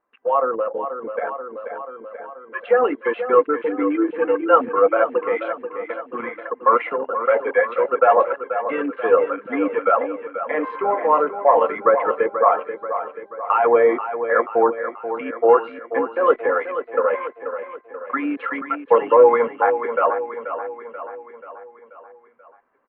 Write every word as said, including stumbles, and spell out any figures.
Water level, water level, water level, water level. The jellyfish filter can be used in a number of applications, including commercial and residential development, infill and redevelopment, and stormwater quality retrofit projects, highways, airports, seaports, and military installations, pre-treatment for low-impact development.